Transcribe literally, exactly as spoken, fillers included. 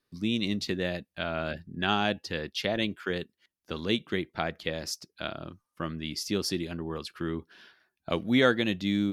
lean into that uh, nod to Chat and Crit, the late great podcast uh, from the Steel City Underworlds crew. Uh, we are going to do